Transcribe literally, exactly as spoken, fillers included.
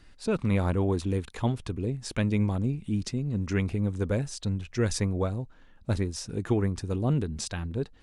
Certainly I had always lived comfortably, spending money, eating and drinking of the best, and dressing well, that is, according to the London standard.